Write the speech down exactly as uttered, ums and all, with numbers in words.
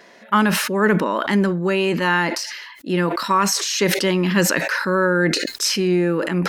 unaffordable, and the way that, you know, cost shifting has occurred to